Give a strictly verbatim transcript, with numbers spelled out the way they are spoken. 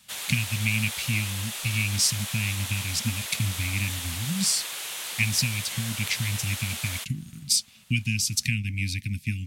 kind of the main appeal being something that is not conveyed in words. And so it's hard to translate that back to words. With this, it's kind of the music and the feel